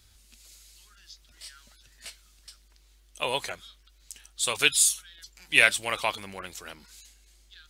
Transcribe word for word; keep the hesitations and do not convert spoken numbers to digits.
Oh, okay. So if it's, yeah, it's one o'clock in the morning for him.